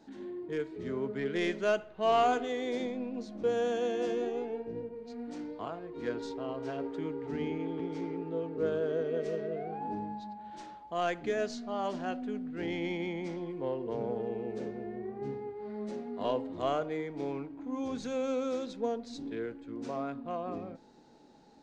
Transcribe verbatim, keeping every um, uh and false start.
If you believe that parting's best, I guess I'll have to dream the rest. I guess I'll have to dream alone of honeymoon cruises once dear to my heart.